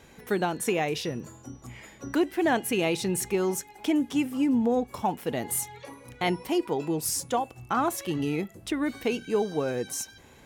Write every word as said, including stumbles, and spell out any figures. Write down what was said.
pronunciation. Good pronunciation skills can give you more confidence, and people will stop asking you to repeat your words.